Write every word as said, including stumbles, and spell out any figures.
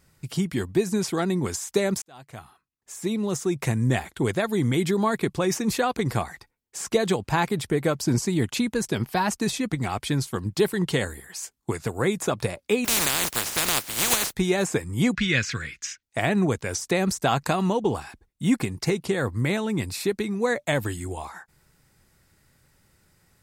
Keep your business running with Stamps dot com. Seamlessly connect with every major marketplace and shopping cart. Schedule package pickups and see your cheapest and fastest shipping options from different carriers. With rates up to eighty-nine percent off U S P S and U P S rates. And with the Stamps dot com mobile app, you can take care of mailing and shipping wherever you are.